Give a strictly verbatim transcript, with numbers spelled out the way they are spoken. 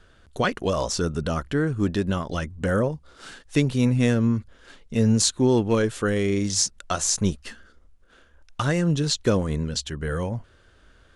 "Quite well," said the doctor, who did not like Beryl, thinking him, in schoolboy phrase, a sneak. "I am just going, Mister Beryl."